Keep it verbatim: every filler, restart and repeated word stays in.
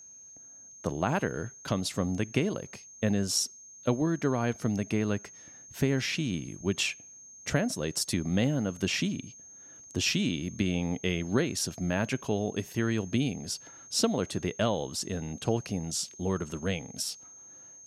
The latter comes from the Gaelic and is a word derived from the Gaelic fair she, which translates to man of the she, the she being a race of magical, ethereal beings, similar to the elves in Tolkien's Lord of the Rings.